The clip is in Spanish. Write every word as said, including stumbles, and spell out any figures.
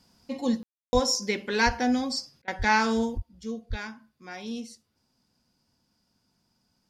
Cultivos de plátanos, cacao, yuca, maíz.